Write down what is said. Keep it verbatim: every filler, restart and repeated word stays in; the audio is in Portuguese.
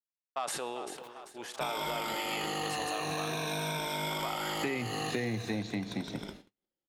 Fácil o Estado dar dinheiro para salvar o banco. Sim, sim, sim, sim, sim, sim.